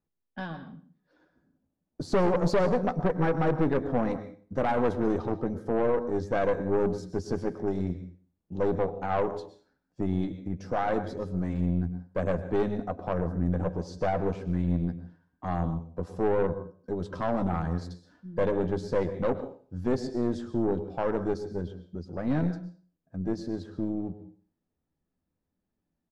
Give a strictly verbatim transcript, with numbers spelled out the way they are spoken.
Um, so, so I think my, my, my bigger point that I was really hoping for is that it would specifically label out the, the tribes of Maine that have been a part of Maine, that helped establish Maine um, before it was colonized, that it would just say, nope, this is who was part of this, this, this land, and this is who